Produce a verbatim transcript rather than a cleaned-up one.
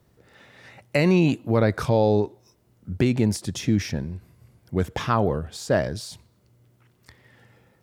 Any, what I call, big institution with power says,